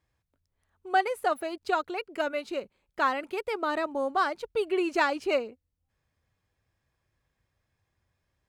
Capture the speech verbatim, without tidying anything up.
મને સફેદ ચોકલેટ ગમે છે કારણ કે તે મારા મોંમાં જ પીગળી જાય છે.